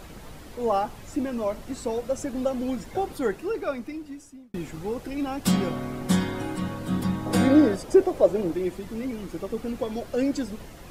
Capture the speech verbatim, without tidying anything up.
Lá, Si menor e Sol da segunda música. Pô, professor, que legal, entendi sim, bicho. Vou treinar aqui, ó. Menino, isso que você tá fazendo não tem efeito nenhum. Você tá tocando com a mão antes do...